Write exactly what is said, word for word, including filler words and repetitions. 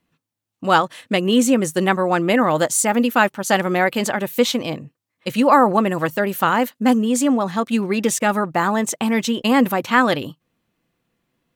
Well, magnesium is the number one mineral that seventy-five percent of Americans are deficient in. If you are a woman over thirty-five, magnesium will help you rediscover balance, energy, and vitality.